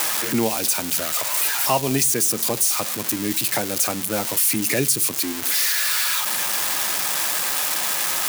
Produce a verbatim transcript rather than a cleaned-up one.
nur als Handwerker. Aber nichtsdestotrotz hat man die Möglichkeit, als Handwerker viel Geld zu verdienen.